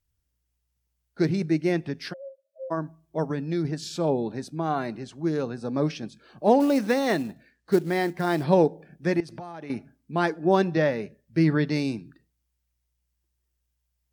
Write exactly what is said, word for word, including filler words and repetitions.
Could he begin to transform or renew his soul, his mind, his will, his emotions? Only then could mankind hope that his body might one day be redeemed.